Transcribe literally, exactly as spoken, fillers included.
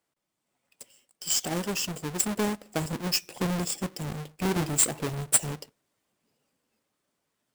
Die steirischen Rosenberg waren ursprünglich Ritter und blieben dies auch lange Zeit.